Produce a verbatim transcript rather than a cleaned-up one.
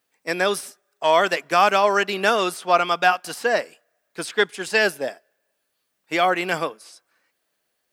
And those are that God already knows what I'm about to say, because Scripture says that. He already knows.